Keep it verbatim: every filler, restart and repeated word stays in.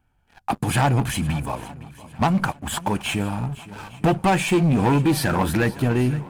A pořád ho přibývalo. Mamka uskočila, poplašení holuby se rozletěly